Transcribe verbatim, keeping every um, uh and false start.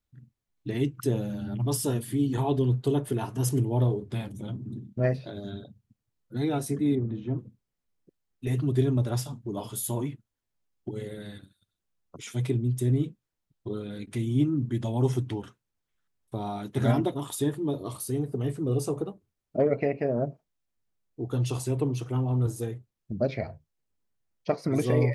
لقيت آه، انا بس في هقعد انط لك في الاحداث من ورا وقدام، فاهم؟ ماشي. آه، راجع يا سيدي من الجيم، لقيت مدير المدرسه والاخصائي ومش فاكر مين تاني، وجايين بيدوروا في الدور. فانت كان تمام. عندك اخصائيين في الم- اخصائيين اجتماعيين في المدرسه وكده؟ ايوه كده كده. وكان شخصياتهم شكلها عامله ازاي؟ بشع. شخص ملوش اي بالظبط.